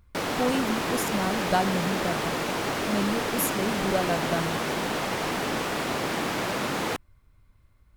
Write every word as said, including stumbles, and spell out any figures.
ਕੋਈ ਵੀ ਉਸ ਨਾਲ ਗੱਲ ਨਹੀਂ ਕਰਦਾ। ਮੈਨੂੰ ਇਸ ਲਈ ਬੁਰਾ ਲੱਗਦਾ ਹੈ।